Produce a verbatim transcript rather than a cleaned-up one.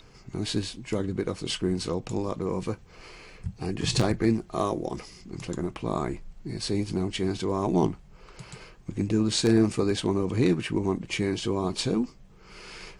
Now this is dragged a bit off the screen, so I'll pull that over and just type in R one and click on apply. You see it's now changed to R one. We can do the same for this one over here, which we want to change to R two.